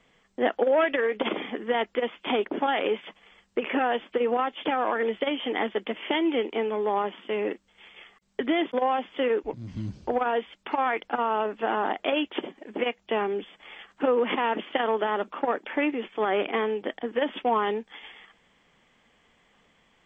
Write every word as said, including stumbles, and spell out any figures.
that ordered that this take place because the Watchtower organization, as a defendant in the lawsuit, this lawsuit mm-hmm. was part of uh, eight victims who have settled out of court previously, and this one